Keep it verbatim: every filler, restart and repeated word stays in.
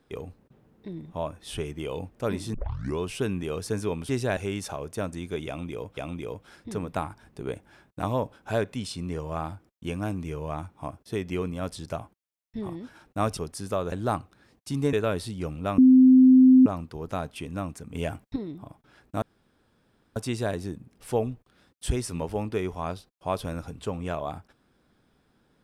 流，嗯，哦，水流到底是流顺流，甚至我们接下来黑潮这样子一个洋流，洋流这么大，嗯、对不对？然后还有地形流啊，沿岸流啊，哦、所以流你要知道，嗯、哦，然后所知道的浪，今天的到底是涌浪，浪多大，卷浪怎么样？嗯，好、哦，然后接下来是风，吹什么风对于划划船很重要啊。